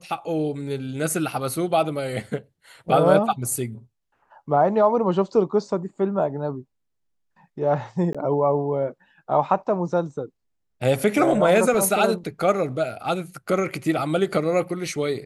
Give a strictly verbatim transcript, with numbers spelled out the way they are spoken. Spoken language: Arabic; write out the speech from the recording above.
حقه من الناس اللي حبسوه بعد ما ي... بعد ما يطلع اه، من السجن. مع اني عمري ما شفت القصه دي في فيلم اجنبي يعني، او او او حتى مسلسل. هي فكرة يعني عمري مميزة، اسمع بس مثلا. قعدت تتكرر بقى، قعدت تتكرر كتير، عمال يكررها كل شوية.